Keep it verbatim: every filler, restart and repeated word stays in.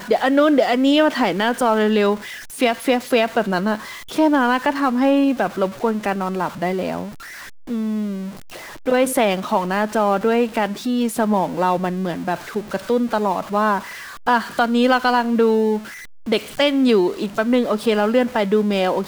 เดี๋ยวอันนู้นเดี๋ยวอันนี้มาถ่ายหน้าจอเร็วๆเฟียบเฟียบเฟียบแบบนั้นอะแค่นั้นก็ทำให้แบบรบกวนการนอนหลับได้แล้วอืมด้วยแสงของหน้าจอด้วยการที่สมองเรามันเหมือนแบบถูกกระตุ้นตลอดว่าอ่ะตอนนี้เรากำลังดูเด็กเต้นอยู่อีกแป๊บนึงโอเคเราเลื่อนไปดูแมวโอ